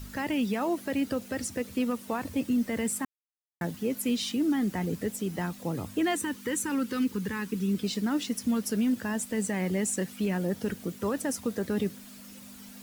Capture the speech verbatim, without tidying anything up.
care i-a oferit o perspectivă foarte interesantă a vieții și mentalității de acolo. Inesa, te salutăm cu drag din Chișinău și îți mulțumim că astăzi ai ales să fii alături cu toți ascultătorii